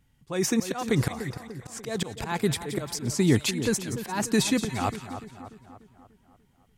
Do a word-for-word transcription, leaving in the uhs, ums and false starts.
Place in shopping cart. Schedule package pickups and see your cheapest and fastest shipping option.